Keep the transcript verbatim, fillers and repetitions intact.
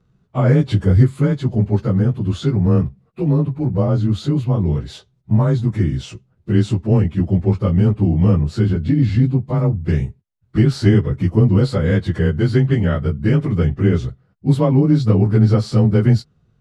A ética reflete o comportamento do ser humano, tomando por base os seus valores. Mais do que isso, pressupõe que o comportamento humano seja dirigido para o bem. Perceba que quando essa ética é desempenhada dentro da empresa, os valores da organização devem